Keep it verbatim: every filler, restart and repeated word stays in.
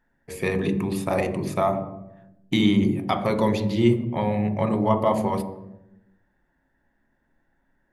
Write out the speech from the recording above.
faible et tout ça et tout ça. Et après, comme je dis, on, on ne voit pas forcément